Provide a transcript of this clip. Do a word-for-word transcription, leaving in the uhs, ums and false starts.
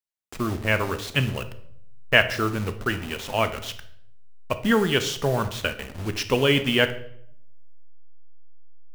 through Hatteras Inlet, captured in the previous August. A furious storm set in, which delayed the